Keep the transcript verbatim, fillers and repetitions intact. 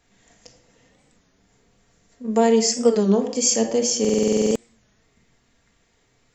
борис годунов десятая серия